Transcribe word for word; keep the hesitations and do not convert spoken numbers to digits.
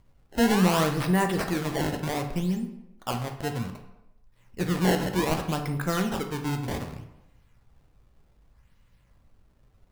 Furthermore, if His Majesty has any small opinion, I have given it. If His Majesty asks my concurrence, it will be readily.